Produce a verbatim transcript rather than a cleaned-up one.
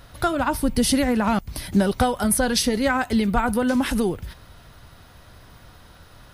نلقاو العفو التشريعي العام، نلقاو أنصار الشريعة اللي من بعد ولا محظور.